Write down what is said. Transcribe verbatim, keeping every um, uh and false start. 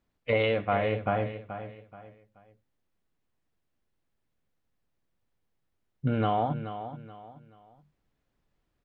Epa, epa, epa, epa, epa, epa. No, no, no, no.